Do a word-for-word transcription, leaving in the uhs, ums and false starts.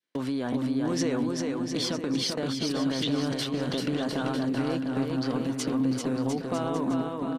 Wie ein Museum. Museum. Ich habe mich sehr viel engagiert für die bilateralen Weg, Bewegungsorganisation mit Europa und